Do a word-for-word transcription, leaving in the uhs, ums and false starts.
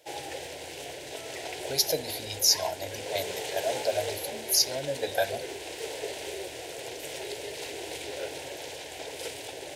Questa definizione dipende però dalla definizione della no-